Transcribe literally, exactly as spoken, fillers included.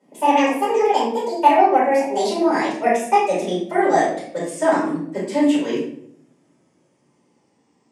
Around seven hundred fifty federal workers nationwide were expected to be furloughed, with some potentially